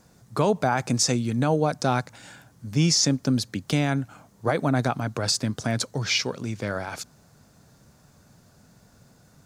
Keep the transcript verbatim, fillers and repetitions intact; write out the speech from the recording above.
Go back and say, you know what, doc? These symptoms began right when I got my breast implants or shortly thereafter.